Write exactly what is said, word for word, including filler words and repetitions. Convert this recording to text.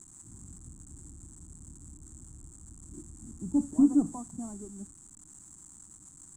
Why the fuck can't I get in this?